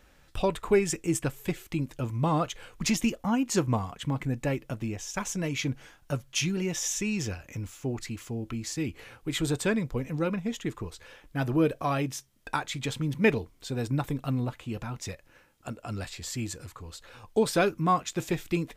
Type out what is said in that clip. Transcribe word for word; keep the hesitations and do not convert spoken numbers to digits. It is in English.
Pod Quiz is the fifteenth of March, which is the Ides of March, marking the date of the assassination of Julius Caesar in forty-four B C, which was a turning point in Roman history, of course. Now, the word Ides actually just means middle, so there's nothing unlucky about it, unless you're Caesar, of course. Also, March the fifteenth